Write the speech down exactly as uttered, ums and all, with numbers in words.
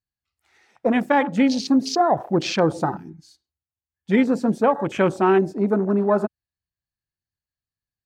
And in fact, Jesus himself would show signs. Jesus himself would show signs even when he wasn't